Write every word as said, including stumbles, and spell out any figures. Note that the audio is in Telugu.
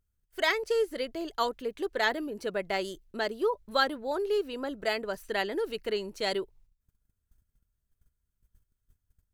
ఫ్రాంచైజ్ రిటైల్ అవుట్లెట్లు ప్రారంభించబడ్డాయి మరియు వారు ఓన్లీ విమల్ బ్రాండ్ వస్త్రాలను విక్రయించారు.